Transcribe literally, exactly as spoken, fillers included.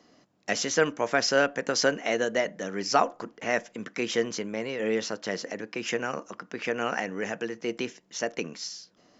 Assistant Professor Patterson added that the result could have implications in many areas such as educational occupational and rehabilitative settings